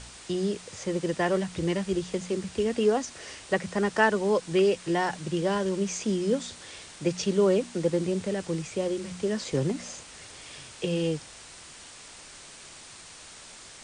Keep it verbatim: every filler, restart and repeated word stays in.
y se decretaron las primeras diligencias investigativas, las que están a cargo de la Brigada de Homicidios de Chiloé, dependiente de la Policía de Investigaciones. Eh,